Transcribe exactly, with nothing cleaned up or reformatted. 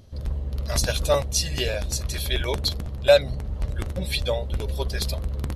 Un certain Tillières s'était fait l'hôte, l'ami, le confident de nos protestants.